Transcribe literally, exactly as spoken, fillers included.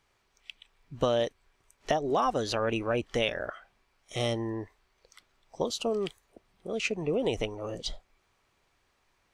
But that lava's already right there, and glowstone really shouldn't do anything to it.